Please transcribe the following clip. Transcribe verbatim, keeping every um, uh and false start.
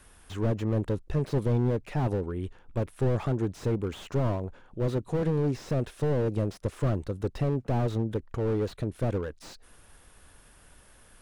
Regiment of Pennsylvania Cavalry, but four hundred sabres strong, was accordingly sent full against the front of the ten thousand victorious Confederates.